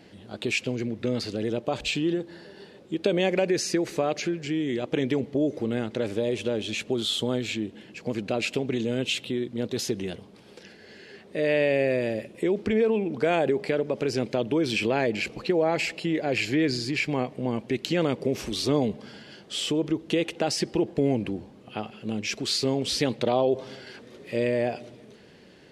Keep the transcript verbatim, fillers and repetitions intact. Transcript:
a questão de mudanças da lei da partilha e também agradecer o fato de aprender um pouco, né, através das exposições de, de convidados tão brilhantes que me antecederam. É, eu, em primeiro lugar, eu quero apresentar dois slides, porque eu acho que, às vezes, existe uma, uma pequena confusão sobre o que é que está se propondo a, na discussão central é,